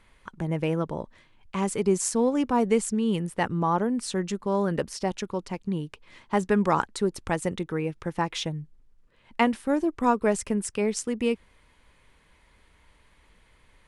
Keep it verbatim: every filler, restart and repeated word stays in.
been available, as it is solely by this means that modern surgical and obstetrical technique has been brought to its present degree of perfection. And further progress can scarcely be